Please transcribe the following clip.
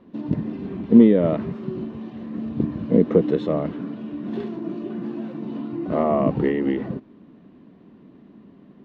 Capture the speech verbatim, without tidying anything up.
Let me, uh, let me put this on. Oh, baby.